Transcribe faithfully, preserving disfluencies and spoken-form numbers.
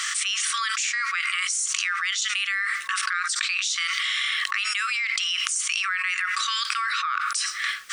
faithful and true witness, the originator of God's creation, I know your deeds, that you are neither cold nor hot.